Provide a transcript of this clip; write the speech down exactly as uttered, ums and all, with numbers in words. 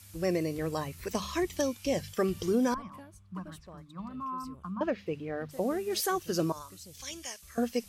women in your life with a heartfelt gift from Blue Nile. Whether it's for your mom, a mother figure, or yourself as a mom, find that perfect